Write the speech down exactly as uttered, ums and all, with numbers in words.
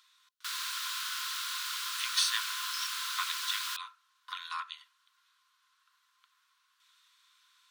Fixem-nos, per exemple, en l'A V E.